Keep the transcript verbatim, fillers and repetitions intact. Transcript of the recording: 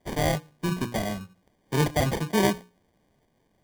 Тогда до свидания. Перестаньте